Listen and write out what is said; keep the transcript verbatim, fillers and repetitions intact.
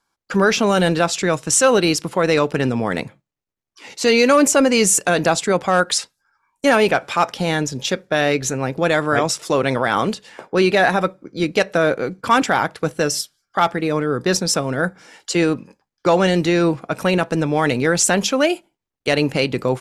commercial and industrial facilities before they open in the morning. So, you know, in some of these uh, industrial parks, you know, you got pop cans and chip bags and like whatever right. else floating around. Well, you get have a you get the contract with this property owner or business owner to go in and do a cleanup in the morning. You're essentially getting paid to go